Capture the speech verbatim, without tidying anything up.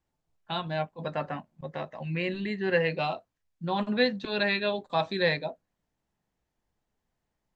हाँ मैं आपको बताता हूँ बताता हूँ मेनली जो रहेगा, नॉनवेज जो रहेगा वो काफी रहेगा।